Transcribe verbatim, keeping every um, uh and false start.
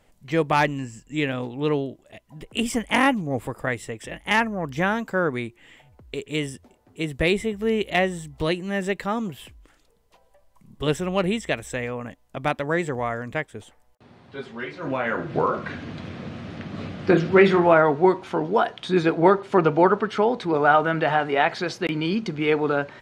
Joe Biden's, you know, little... He's an admiral, for Christ's sakes. An admiral. John Kirby is is basically as blatant as it comes. Listen to what he's got to say on it about the razor wire in Texas. Does razor wire work? Does razor wire work for what? Does it work for the Border Patrol to allow them to have the access they need to be able to